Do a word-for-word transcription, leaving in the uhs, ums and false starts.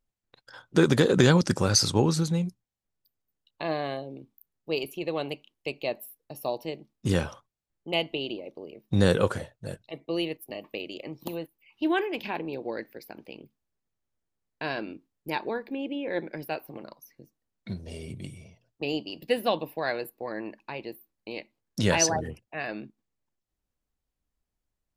The the guy the guy with the glasses, what was his name? Um, Wait, is he the one that that gets assaulted? Yeah. Ned Beatty, I believe. Ned. Okay. Ned. I believe it's Ned Beatty, and he was he won an Academy Award for something. Um, Network maybe, or, or is that someone else? Who's Maybe. maybe, but this is all before I was born. I just eh, I Yes, I like agree. um